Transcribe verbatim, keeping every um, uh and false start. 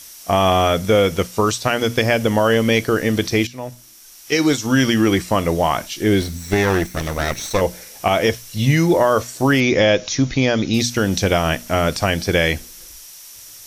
uh, the the first time that they had the Mario Maker Invitational. It was really, really fun to watch. It was very fun to watch. So uh, if you are free at two p.m. Eastern today, uh, time today,